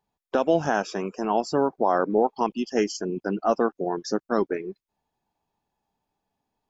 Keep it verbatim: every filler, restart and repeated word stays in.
Double hashing can also require more computation than other forms of probing.